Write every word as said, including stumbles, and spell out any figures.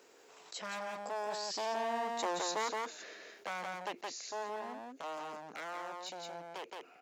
Chan Ko Sing Joseph, Tan Teck Soon and Ow Chin Teck.